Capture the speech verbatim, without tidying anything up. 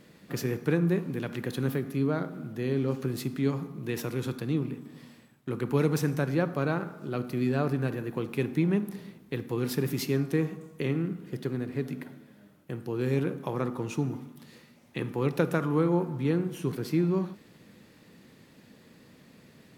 que se desprende de la aplicación efectiva de los principios de desarrollo sostenible, lo que puede representar ya para la actividad ordinaria de cualquier pyme el poder ser eficiente en gestión energética, en poder ahorrar consumo, en poder tratar luego bien sus residuos